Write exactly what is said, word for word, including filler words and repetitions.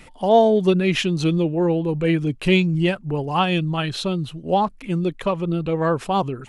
All the nations in the world obey the king, yet will I and my sons walk in the covenant of our fathers.